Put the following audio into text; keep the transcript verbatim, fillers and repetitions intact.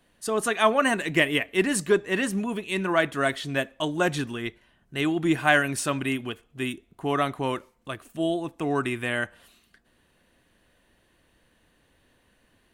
So it's like, on one hand, again, yeah, it is good. It is moving in the right direction that allegedly they will be hiring somebody with the quote-unquote, like, full authority there.